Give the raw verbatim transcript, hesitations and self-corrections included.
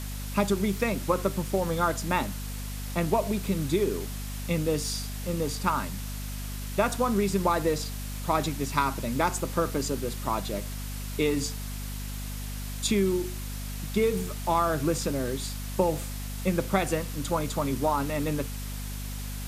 had to rethink what the performing arts meant and what we can do in this in this time. That's one reason why this project is happening. That's the purpose of this project, is to give our listeners, both in the present in twenty twenty-one and in the